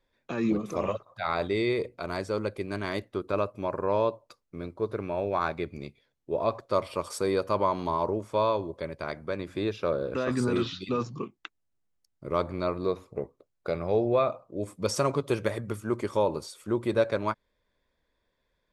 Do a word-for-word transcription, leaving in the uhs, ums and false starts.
ايوه طبعا. واتفرجت عليه. انا عايز اقول لك ان انا عدته ثلاث مرات من كتر ما هو عاجبني. واكتر شخصية طبعا معروفة وكانت عجباني فيه ش- راجنر شخصية مين؟ لوثبروك. راجنر لوثروب كان هو وف... بس انا ما كنتش بحب فلوكي خالص. فلوكي ده كان واحد